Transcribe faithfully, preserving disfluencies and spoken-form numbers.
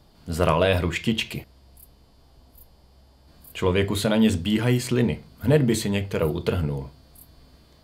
Zralé hruštičky. Člověku se na ně zbíhají sliny. Hned by si některou utrhnul.